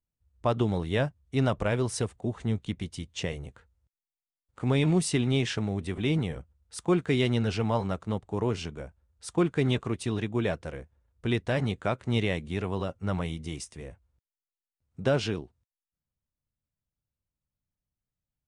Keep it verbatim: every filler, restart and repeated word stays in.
Подумал я и направился в кухню кипятить чайник. К моему сильнейшему удивлению, сколько я ни нажимал на кнопку розжига, сколько ни крутил регуляторы, плита никак не реагировала на мои действия. Дожил.